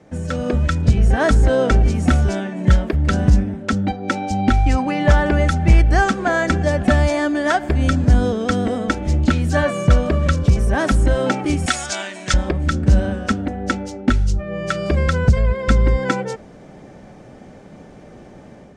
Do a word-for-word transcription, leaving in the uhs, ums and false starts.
So, Jesus, so the Son of God. You will always be the man that I am loving. Oh, Jesus, so, Jesus, so the Son of God.